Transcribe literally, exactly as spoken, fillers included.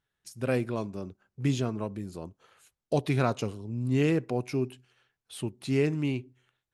Drake London, Bijan Robinson. O tých hráčoch nie je počuť, sú tieňmi